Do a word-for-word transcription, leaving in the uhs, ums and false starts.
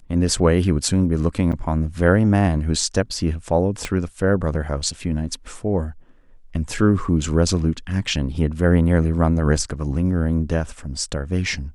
In this way he would soon be looking upon the very man whose steps he had followed through the Fairbrother house a few nights before, and through whose resolute action he had very nearly run the risk of a lingering death from starvation.